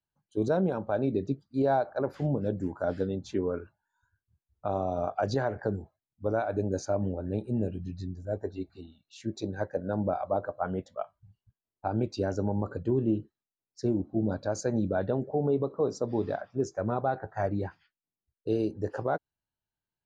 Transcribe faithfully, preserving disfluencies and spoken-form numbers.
to za mu yi amfani da duk iya ƙarfinmu na doka ganin cewar a jihar Kano ba za a dinga samun wannan inna rududin da za ka je ka yi shooting hakan nan ba a baka permit ba. Permit ya zama maka dole sai hukuma ta sani, ba don komai ba kawai saboda at least ta ma baka kariya. Eh da ka ba